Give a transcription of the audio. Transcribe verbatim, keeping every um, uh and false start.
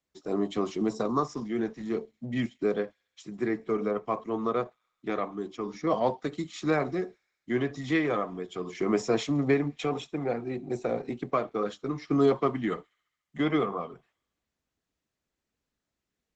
göstermeye çalışıyor. Mesela nasıl yönetici bir üstlere, işte direktörlere, patronlara yaranmaya çalışıyor. Alttaki kişiler de yöneticiye yaranmaya çalışıyor. Mesela şimdi benim çalıştığım yerde mesela ekip arkadaşlarım şunu yapabiliyor. Görüyorum abi.